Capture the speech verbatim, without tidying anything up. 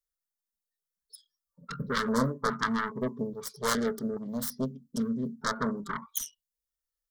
Actualment pertany al grup industrial i automobilístic Indi Tata Motors.